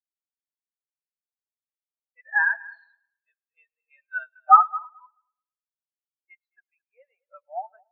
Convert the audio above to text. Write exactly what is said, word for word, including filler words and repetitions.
In Acts, in, in, in the, the Gospel, it's the beginning of all that